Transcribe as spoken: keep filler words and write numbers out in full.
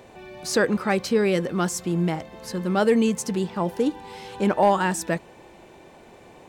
certain criteria that must be met. So the mother needs to be healthy in all aspects.